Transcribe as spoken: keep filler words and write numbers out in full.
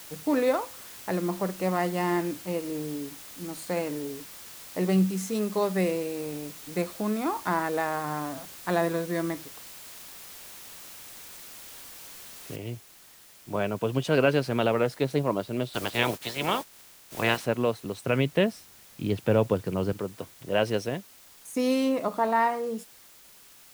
de julio, a lo mejor que vayan el, no sé, el, el veinticinco de, de junio a la, a la de los biométricos. Ok. Bueno, pues muchas gracias, Emma. La verdad es que esta información me, me sirve muchísimo. Voy a hacer los, los trámites y espero pues que nos den pronto. Gracias, ¿eh? Sí, ojalá y